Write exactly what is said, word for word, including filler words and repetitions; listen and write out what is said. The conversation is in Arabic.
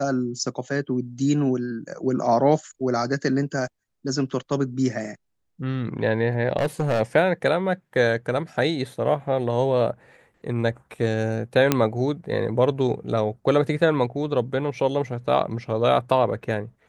الثقافات والدين وال... والأعراف والعادات اللي أنت لازم ترتبط بيها يعني. امم يعني هي اصلا فعلا كلامك آه، كلام حقيقي الصراحة، اللي هو انك آه، تعمل مجهود. يعني برضو لو كل ما تيجي تعمل مجهود، ربنا ان شاء الله مش هيتع... مش هيضيع تعبك يعني.